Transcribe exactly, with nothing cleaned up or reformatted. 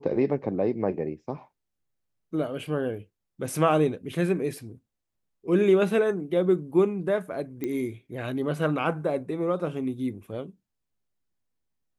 تقريبا كان لعيب مجري صح؟ لا مش مجري، بس ما علينا، مش لازم اسمه. قول لي مثلا جاب الجون ده في قد ايه، يعني مثلا عدى قد ايه من الوقت عشان يجيبه، فاهم؟